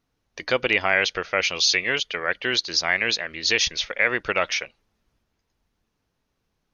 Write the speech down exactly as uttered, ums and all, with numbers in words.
The company hires professional singers, directors, designers, and musicians for every production.